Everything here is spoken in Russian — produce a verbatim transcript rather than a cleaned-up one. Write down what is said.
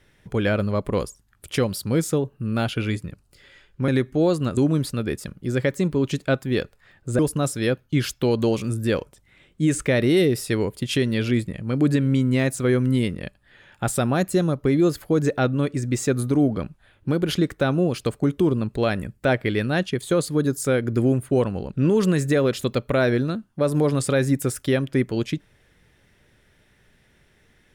Популярный вопрос. В чем смысл нашей жизни? Мы или поздно задумаемся над этим и захотим получить ответ, запрос на свет и что должен сделать. И скорее всего в течение жизни мы будем менять свое мнение. А сама тема появилась в ходе одной из бесед с другом. Мы пришли к тому, что в культурном плане так или иначе все сводится к двум формулам. Нужно сделать что-то правильно, возможно сразиться с кем-то и получить